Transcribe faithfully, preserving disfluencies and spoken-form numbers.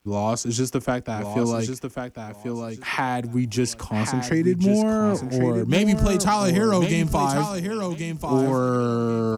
lost. It's just the fact that lost. I feel like it's just the fact that I feel like had we just concentrated we more, just concentrated or maybe more, play Tyler Hero game five, Tyler Hero game five, or